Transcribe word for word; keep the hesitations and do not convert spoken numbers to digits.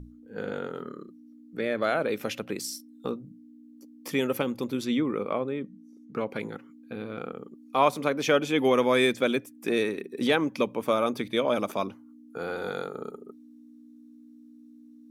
Eh, vad är det i första pris? trehundrafemton tusen euro. Ja, det är bra pengar. Eh, ja, som sagt, det kördes ju igår och var ju ett väldigt eh, jämnt lopp på förhand tyckte jag i alla fall. Eh,